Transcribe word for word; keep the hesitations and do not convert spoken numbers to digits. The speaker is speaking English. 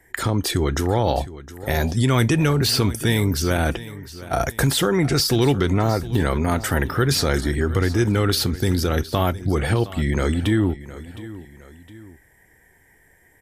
come to a draw. And, you know, I did notice some things that uh, concern me just a little bit. Not, you know, I'm not trying to criticize you here, but I did notice some things that I thought would help you. You know, you do